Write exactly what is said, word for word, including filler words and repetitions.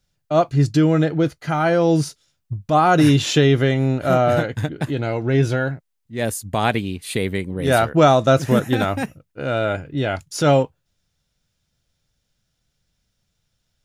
Up, he's doing it with Kyle's body shaving, uh, you know, razor. Yes, body shaving razor. Yeah, well, that's what, you know, uh, yeah. So